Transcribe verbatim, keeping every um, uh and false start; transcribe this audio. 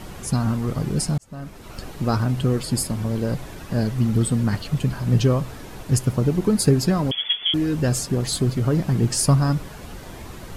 هم روی iOS هستن و همینطور سیستم های ویندوز و مک میتونید همه جا استفاده بکنید. سرویس های آموزشی دستیار صوتی های الکسا هم